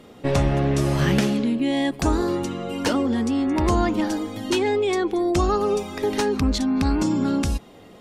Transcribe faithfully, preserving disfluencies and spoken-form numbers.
画一缕月光，勾勒你模样，念念不忘，看看红尘茫茫。